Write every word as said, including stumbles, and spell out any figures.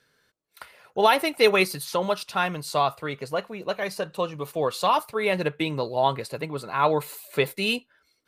Well, I think they wasted so much time in Saw three because, like we, like I said, told you before, Saw three ended up being the longest. I think it was an hour fifty,